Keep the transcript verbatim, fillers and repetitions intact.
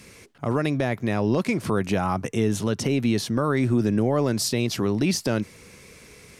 A running back now looking for a job is Latavius Murray, who the New Orleans Saints released on